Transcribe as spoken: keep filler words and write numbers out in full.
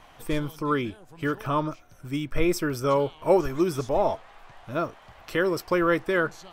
Within three. Here come the Pacers, though. Oh, they lose the ball. Oh, careless play right there.